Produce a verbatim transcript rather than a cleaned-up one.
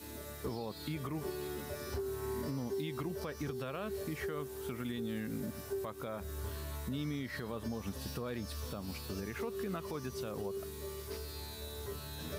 Вот, и группа... Ну, и группа Ирдорат еще, к сожалению, пока не имеющая возможности творить, потому что за решеткой находится. Вот.